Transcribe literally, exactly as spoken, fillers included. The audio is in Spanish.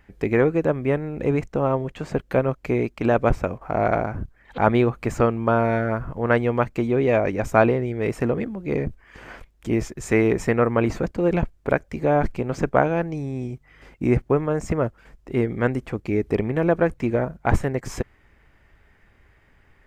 Te creo que también he visto a muchos cercanos que, que le ha pasado, a, a amigos que son más, un año más que yo, ya, ya salen y me dicen lo mismo, que, que s- se, se normalizó esto de las prácticas que no se pagan y, y después más encima eh, me han dicho que terminan la práctica, hacen exámenes